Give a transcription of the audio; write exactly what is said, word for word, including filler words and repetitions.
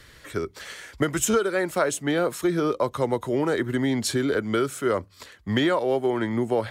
Men betyder det rent faktisk mere frihed, og kommer coronaepidemien til at medføre mere overvågning nu, hvor